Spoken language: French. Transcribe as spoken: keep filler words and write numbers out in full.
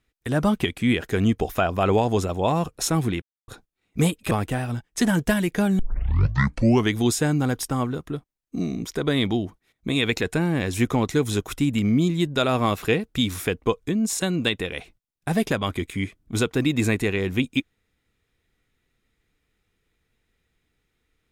La Banque Q est reconnue pour faire valoir vos avoirs sans vous les prendre. Mais, bancaire, tu sais, dans le temps à l'école, le dépôt avec vos scènes dans la petite enveloppe, là, hmm, c'était bien beau. Mais avec le temps, ce vieux compte-là vous a coûté des milliers de dollars en frais, puis vous ne faites pas une scène d'intérêt. Avec la Banque Q, vous obtenez des intérêts élevés et